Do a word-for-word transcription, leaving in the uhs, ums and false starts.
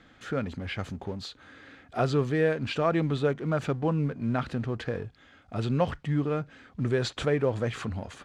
Für nicht mehr schaffen konntest. Also wäre ein Stadionbesuch immer verbunden mit einer Nacht im Hotel. Also noch teurer und du wärst zwei Tage weg von Hof.